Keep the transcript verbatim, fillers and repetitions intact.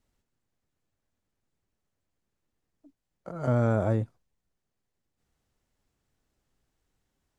آه ايوه.